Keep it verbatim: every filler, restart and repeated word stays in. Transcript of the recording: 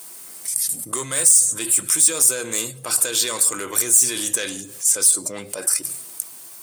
Gomes vécut plusieurs années partagées entre le Brésil et l'Italie, sa seconde patrie.